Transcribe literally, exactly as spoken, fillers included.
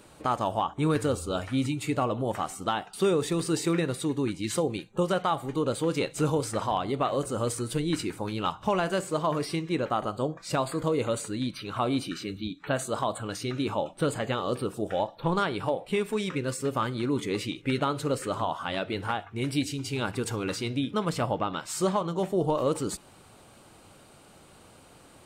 大造化，因为这时已经去到了末法时代，所有修士修炼的速度以及寿命都在大幅度的缩减。之后十号也把儿子和石村一起封印了。后来在十号和先帝的大战中，小石头也和十亿秦昊一起献祭，在十号成了先帝后，这才将儿子复活。从那以后，天赋异禀的石凡一路崛起，比当初的十号还要变态，年纪轻轻啊就成为了先帝。那么小伙伴们，十号能够复活儿子